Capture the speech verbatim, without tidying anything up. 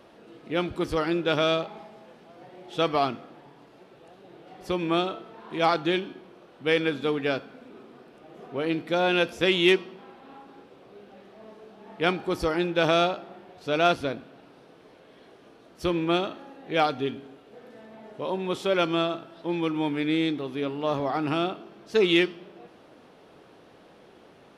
يمكث عندها سبعا ثم يعدل بين الزوجات، وإن كانت ثيب يمكث عندها ثلاثا ثم يعدل. وأم سلمة أم المؤمنين رضي الله عنها ثيب